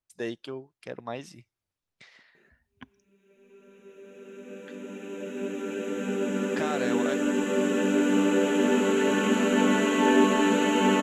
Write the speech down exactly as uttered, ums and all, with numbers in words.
Isso daí que eu quero mais ir. Cara, eu